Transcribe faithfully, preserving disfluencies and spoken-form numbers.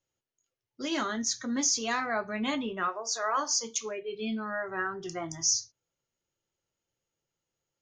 Leon's Commissario Brunetti novels are all situated in or around Venice.